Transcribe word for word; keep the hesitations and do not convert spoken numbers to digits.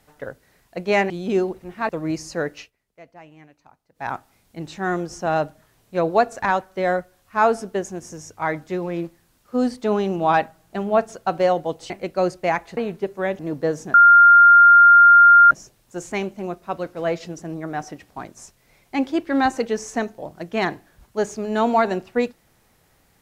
Again, you and how the research that Diana talked about in terms of, you know, what's out there, how the businesses are doing, who's doing what, and what's available to, it goes back to how you differentiate new business. It's the same thing with public relations and your message points. And keep your messages simple. Again, list no more than three